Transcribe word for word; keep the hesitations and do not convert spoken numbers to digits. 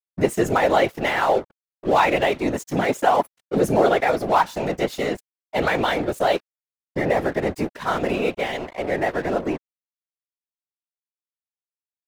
this is my life now. Why did I do this to myself? It was more like I was washing the dishes, and my mind was like, you're never going to do comedy again, and you're never going to leave